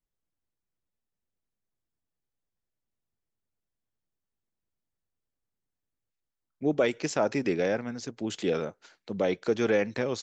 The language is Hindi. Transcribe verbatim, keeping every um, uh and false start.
वो बाइक के साथ ही देगा यार, मैंने उसे पूछ लिया था। तो बाइक का जो रेंट है